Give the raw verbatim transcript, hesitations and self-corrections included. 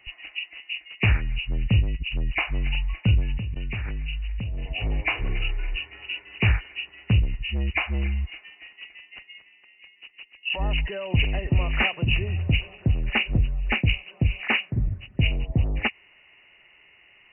Foscales ain't my cup of tea.